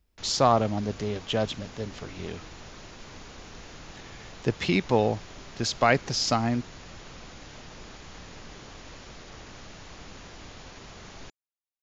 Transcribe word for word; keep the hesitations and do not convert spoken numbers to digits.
Sodom on the day of judgment than for you. The people, despite the sign